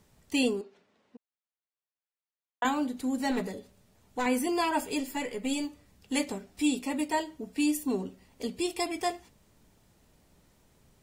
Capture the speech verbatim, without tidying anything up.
تاني round to the middle. وعايزين نعرف ايه الفرق بين letter P capital و P small. ال P capital